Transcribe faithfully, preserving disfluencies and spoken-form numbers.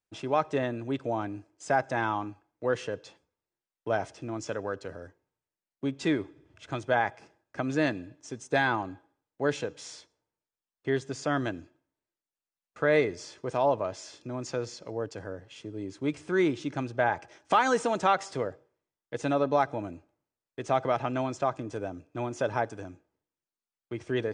She walked in week one, sat down, worshiped, left. No one said a word to her. Week two, she comes back, comes in, sits down, worships, hears the sermon, prays with all of us. No one says a word to her. She leaves. Week three, she comes back. Finally, someone talks to her. It's another black woman. They talk about how no one's talking to them. No one said hi to them. Week three, they